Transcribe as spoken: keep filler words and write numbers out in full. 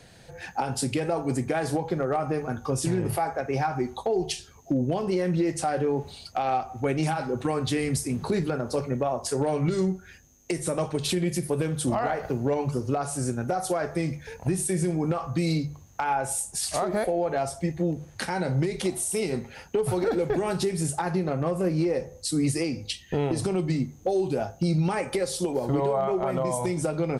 and together with the guys working around them, and considering mm. the fact that they have a coach who won the N B A title uh, when he had LeBron James in Cleveland. I'm talking about Tyronn Lue. It's an opportunity for them to All right. right the wrongs of last season. And that's why I think this season will not be as straightforward okay. as people kind of make it seem. Don't forget, LeBron James is adding another year to his age. Mm. He's going to be older. He might get slower. slower we don't know when these things are going to